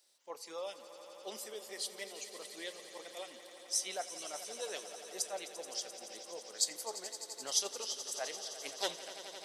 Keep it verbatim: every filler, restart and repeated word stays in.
por ciudadano, once veces menos por asturiano que por catalán. Si la condonación de deuda es tal y como se publicó por ese informe, nosotros estaremos en contra.